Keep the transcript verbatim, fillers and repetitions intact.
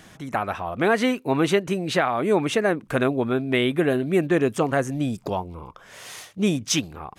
地打的好了，没关系，我们先听一下啊，因为我们现在可能我们每一个人面对的状态是逆光啊、逆境啊，